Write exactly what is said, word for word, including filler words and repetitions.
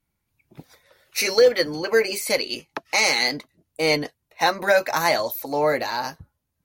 She lived in Liberty City and in Pembroke Isle, Florida.